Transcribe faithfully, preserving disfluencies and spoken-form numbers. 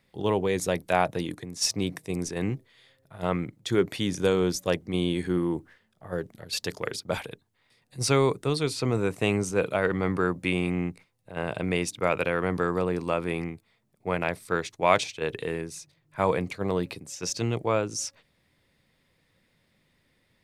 little ways like that that you can sneak things in um, to appease those like me who are, are sticklers about it. And so those are some of the things that I remember being uh, amazed about, that I remember really loving when I first watched it, is how internally consistent it was.